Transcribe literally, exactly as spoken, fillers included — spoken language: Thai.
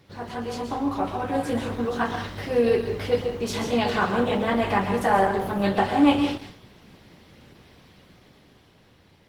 ค่ะทางดิฉันต้องขอโทษด้วยจริงค่ะคุณลูกค้าคือคือดิฉันเองค่ะไม่มีอำนาจในการที่จะดูดฟังเงินแต่ถ้าไง